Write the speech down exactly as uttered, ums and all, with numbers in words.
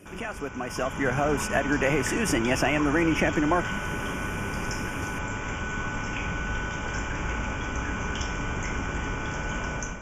Podcast with myself, your host, Edgar De Jesus, and yes, I am the reigning champion of Mark.